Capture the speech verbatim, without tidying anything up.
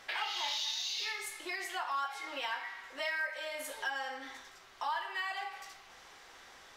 Okay, here's here's the option we have. There is an automatic